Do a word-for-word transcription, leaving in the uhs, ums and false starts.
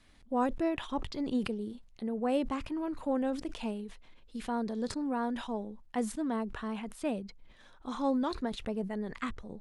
Whitebird hopped in eagerly, and away back in one corner of the cave he found a little round hole, as the magpie had said, a hole not much bigger than an apple,